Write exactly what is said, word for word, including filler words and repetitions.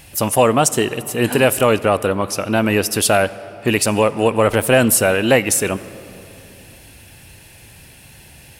som formas tidigt. Är det inte det Freud pratar om också? Nej, men just hur, så här, hur liksom vår, vår, våra preferenser läggs i dem.